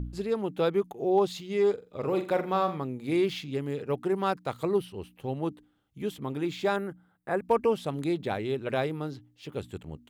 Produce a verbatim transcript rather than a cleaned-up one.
ذریعہ مُطٲبِق اوس یہِ رویکرما منگیش، ییٚمہِ رویکرما تخلص اوس تھوٚومُت، یُس منگلیشاہن الپاٹو سمگے جایہِ لڑایہِ منٛز شکست دِیُتمُت۔